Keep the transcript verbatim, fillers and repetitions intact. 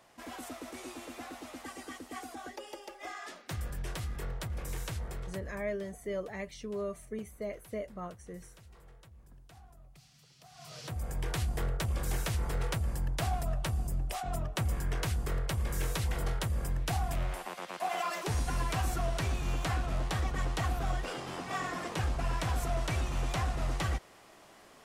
In Ireland sell actual Freesat set boxes.